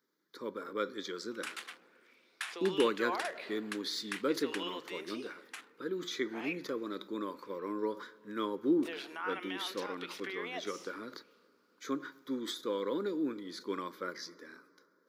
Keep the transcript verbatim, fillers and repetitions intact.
تا به ابد اجازه دهد. او باید به مصیبت گناه پایان دهد. ولی او چگونه میتواند گناهکاران را نابود و دوستداران خود را نجات دهد؟ چون دوستداران او نیز گناه ورزیدند.